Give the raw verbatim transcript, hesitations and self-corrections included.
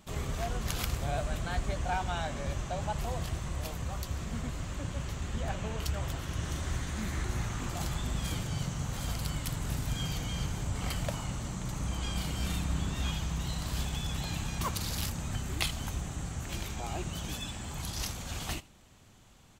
mình nói chuyện drama rồi tao bắt thôi dạ luôn rồi